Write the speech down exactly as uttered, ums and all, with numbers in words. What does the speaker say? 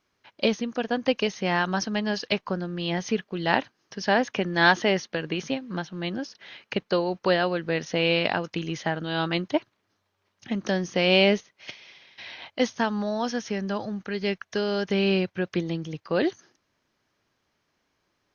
Es importante que sea más o menos economía circular. Tú sabes que nada se desperdicie, más o menos, que todo pueda volverse a utilizar nuevamente. Entonces, estamos haciendo un proyecto de propilenglicol.